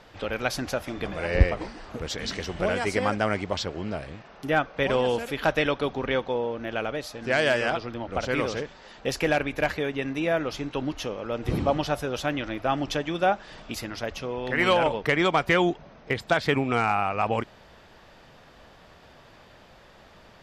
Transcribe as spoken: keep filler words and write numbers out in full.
Es la sensación que Hombre, me da, Paco. Pues es que es un penalti que manda a un equipo a segunda, ¿eh? Ya, pero fíjate lo que ocurrió con el Alavés en ya, ya, ya. los últimos lo partidos. Sé, lo sé. Es que el arbitraje hoy en día, lo siento mucho, lo anticipamos hace dos años, necesitaba mucha ayuda y se nos ha hecho querido, muy largo. Querido Mateu, estás en una labor